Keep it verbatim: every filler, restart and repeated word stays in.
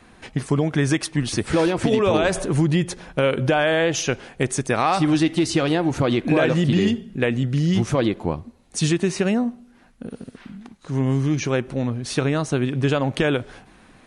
Il faut donc les expulser. Florian Pour Philippot. Le reste, vous dites euh, Daesh, et cetera. Si vous étiez syrien, vous feriez quoi? La Libye, la Libye. Vous feriez quoi? Si j'étais syrien, euh, que vous voulez que je réponde? Syrien, ça veut dire déjà dans quel